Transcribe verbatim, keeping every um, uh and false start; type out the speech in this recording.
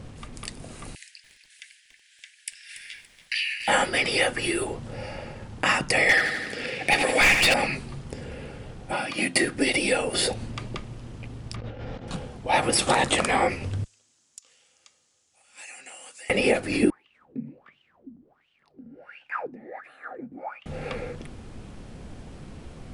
How many of you out there ever watch um, uh, YouTube videos? Well, I was watching, um, I don't know if any of you out there